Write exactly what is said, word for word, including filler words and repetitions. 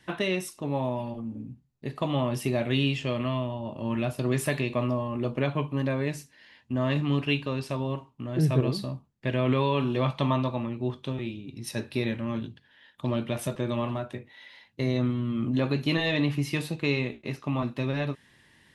Aparte es como, es como el cigarrillo, ¿no? O la cerveza que cuando lo pruebas por primera vez no es muy rico de sabor, no es Ujú. sabroso, pero luego le vas tomando como el gusto y, y se adquiere, ¿no? El- como el placer de tomar mate. Em, lo que tiene de beneficioso es que es como el té verde.